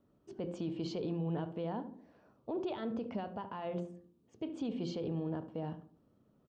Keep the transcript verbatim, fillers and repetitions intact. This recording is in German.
spezifische Immunabwehr und die Antikörper als spezifische Immunabwehr.